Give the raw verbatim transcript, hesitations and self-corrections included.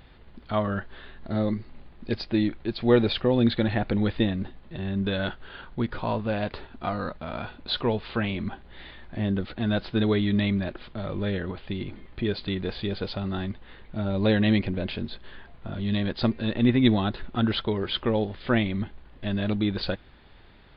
our um, it's the it's where the scrolling is going to happen within, and uh, we call that our uh, scroll frame, and and that's the way you name that uh, layer with the P S D, the C S S Online uh, layer naming conventions. Uh, you name it some anything you want, underscore scroll frame, and that'll be the sec